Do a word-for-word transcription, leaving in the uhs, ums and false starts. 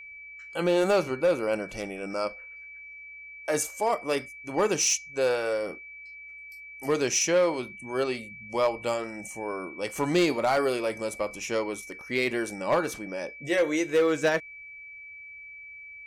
I mean, and those were those were entertaining enough. As far like where the sh- the where the show was really well done for like for me, what I really liked most about the show was the creators and the artists we met. Yeah, we there was actually